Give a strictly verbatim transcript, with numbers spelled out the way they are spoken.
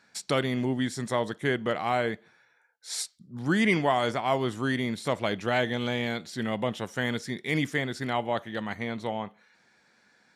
studying movies since I was a kid, but I, reading wise, I was reading stuff like Dragonlance, you know, a bunch of fantasy, any fantasy novel I could get my hands on.